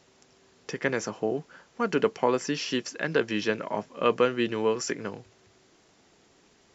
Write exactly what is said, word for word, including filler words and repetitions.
Taken as a whole, what do the policy shifts and the vision of urban renewal signal?